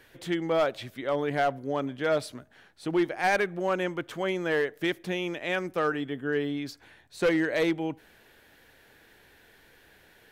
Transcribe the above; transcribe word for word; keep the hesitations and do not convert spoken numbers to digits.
too much if you only have one adjustment. So we've added one in between there at fifteen and thirty degrees, so you're able